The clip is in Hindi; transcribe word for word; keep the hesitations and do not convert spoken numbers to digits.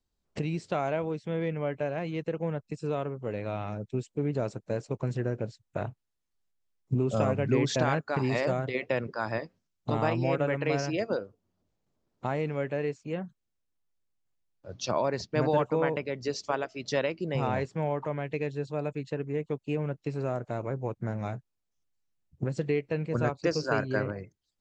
थ्री स्टार है वो, इसमें भी इन्वर्टर है, ये तेरे को उनतीस हजार रुपये पड़ेगा। तू इस पे भी जा सकता है, इसको कंसिडर कर सकता है। ब्लू स्टार का ब्लू डेट टेन है, स्टार का थ्री है, स्टार। डे टेन का है। तो हाँ, भाई ये मॉडल इन्वर्टर नंबर है। एसी है वो? हाँ, ये इन्वर्टर एसी है। अच्छा, और इसमें मैं वो तेरे को, ऑटोमेटिक एडजस्ट वाला फीचर है कि नहीं हाँ, है? इसमें ऑटोमेटिक एडजस्ट वाला फीचर भी है, क्योंकि ये उनतीस हजार का है भाई, बहुत महंगा है। वैसे डेट टेन के हिसाब से उनतीस तो हजार सही का है है। भाई?